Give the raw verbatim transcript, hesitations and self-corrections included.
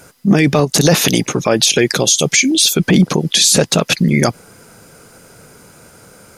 Mobile telephony provides low-cost options for people to set up new